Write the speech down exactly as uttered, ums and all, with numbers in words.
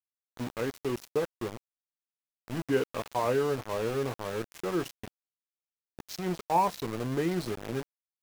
the I S O spectrum, you get a higher and higher and higher shutter speed. It seems awesome and amazing, and it